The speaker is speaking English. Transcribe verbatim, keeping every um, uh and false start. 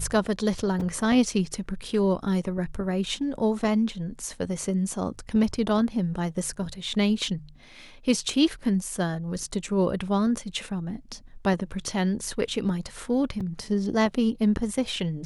discovered little anxiety to procure either reparation or vengeance for this insult committed on him by the Scottish nation. His chief concern was to draw advantage from it, by the pretence which it might afford him to levy impositions